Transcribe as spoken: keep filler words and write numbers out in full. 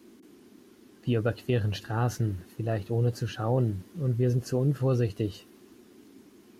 Wir überqueren Straßen, vielleicht ohne zu schauen, und wir sind zu unvorsichtig.